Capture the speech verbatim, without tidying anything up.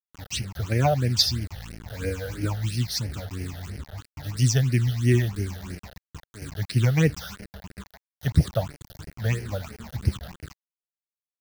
c'est coréen, même si euh, leurs musiques sont dans des, des dizaines de milliers de, de, de kilomètres. Et pourtant, mais voilà, et pourtant.